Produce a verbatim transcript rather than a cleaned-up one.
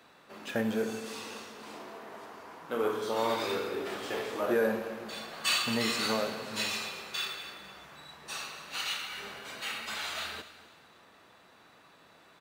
Change it. No, but if it's on, you change the light. Yeah, it needs to light. Yeah.